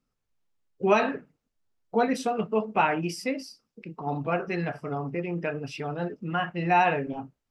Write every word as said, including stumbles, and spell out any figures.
¿Cuál, ¿Cuáles son los dos países que comparten la frontera internacional más larga